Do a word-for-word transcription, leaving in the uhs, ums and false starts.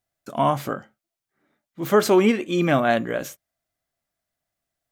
offer? Well, first of all, we need an email address.